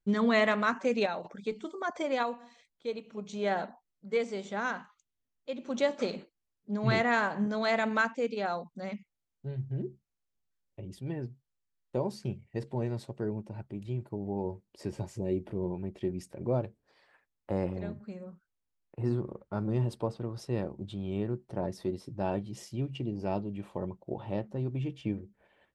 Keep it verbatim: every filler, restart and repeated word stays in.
não era material, porque tudo material que ele podia desejar, ele podia ter. Não Sim. era, não era material, né? Uhum. É isso mesmo. Então, sim, respondendo a sua pergunta rapidinho, que eu vou precisar sair para uma entrevista agora, é, Tranquilo. resu- a minha resposta para você é: o dinheiro traz felicidade se utilizado de forma correta e objetiva.